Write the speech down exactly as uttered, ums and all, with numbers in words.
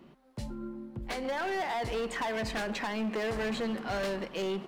And now we're at a Thai restaurant trying their version of a